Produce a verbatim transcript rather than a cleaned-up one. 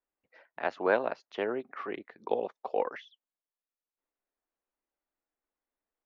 as well as Cherry Creek Golf Course.